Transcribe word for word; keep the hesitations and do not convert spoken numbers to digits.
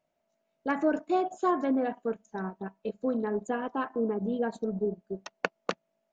La fortezza venne rafforzata e fu innalzata una diga sul Bug.